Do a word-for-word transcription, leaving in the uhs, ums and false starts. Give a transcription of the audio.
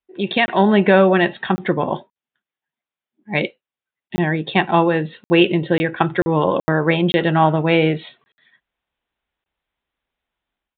you can't only go when it's comfortable, right? Or you can't always wait until you're comfortable or arrange it in all the ways.